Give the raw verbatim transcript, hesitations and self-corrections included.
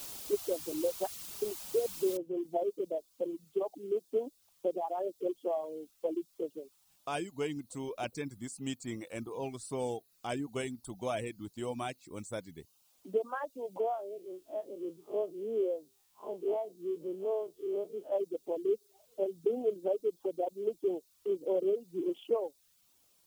This was the letter. Instead, they have invited us for a job meeting at Harare Central Police Station. Are you going to attend this meeting, and also are you going to go ahead with your march on Saturday? The march will go ahead on Saturday because we have complied with the law to notify the police, and being invited for that meeting is already a show.